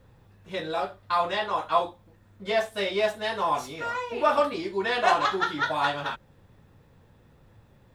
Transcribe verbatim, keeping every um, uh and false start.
เห็นแล้วเอาแน่นอนเอา yes say yes แน่นอนนี่เหรอกูว่าเขาหนีกูแน่นอนกูขี่ควายมาหา